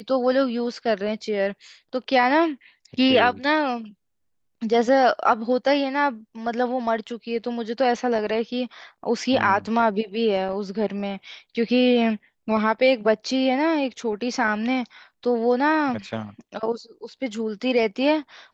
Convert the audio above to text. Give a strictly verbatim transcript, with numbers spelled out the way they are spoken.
तो वो लोग यूज कर रहे हैं चेयर। तो क्या ना कि अब हम्म। ना जैसे अब होता ही है ना, अब मतलब वो मर चुकी है, तो मुझे तो ऐसा लग रहा है कि उसकी हम्म। आत्मा अभी भी है उस घर में। क्योंकि वहां पे एक बच्ची है ना, एक छोटी सामने, तो वो ना अच्छा। उस उस पे झूलती रहती है।